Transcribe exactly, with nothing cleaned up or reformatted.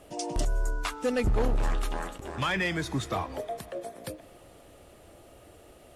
Then I go. My name is Gustavo.